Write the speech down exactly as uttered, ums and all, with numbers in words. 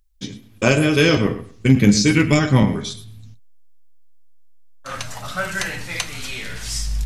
that has ever been considered by Congress. one hundred fifty years.